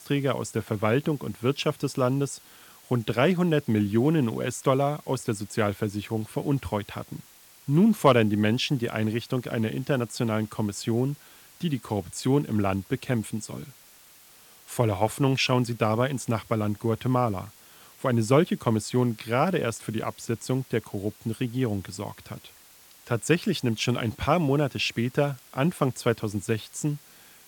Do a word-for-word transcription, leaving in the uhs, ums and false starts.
Leistungsträger aus der Verwaltung und Wirtschaft des Landes rund dreihundert Millionen U S-Dollar aus der Sozialversicherung veruntreut hatten. Nun fordern die Menschen die Einrichtung einer internationalen Kommission, die die Korruption im Land bekämpfen soll. Voller Hoffnung schauen sie dabei ins Nachbarland Guatemala, wo eine solche Kommission gerade erst für die Absetzung der korrupten Regierung gesorgt hat. Tatsächlich nimmt schon ein paar Monate später, Anfang zweitausendsechzehn,